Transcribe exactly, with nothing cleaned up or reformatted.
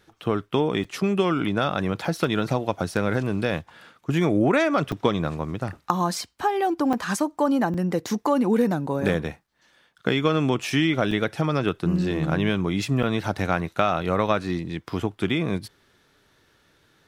또 이 충돌이나 아니면 탈선 이런 사고가 발생을 했는데 그중에 올해만 두 건이 난 겁니다. 아, 십팔 년 동안 다섯 건이 났는데 두 건이 올해 난 거예요? 네네. 그러니까 이거는 뭐 주의 관리가 태만해졌든지 음. 아니면 뭐 이십 년이 다 돼가니까 여러 가지 이제 부속들이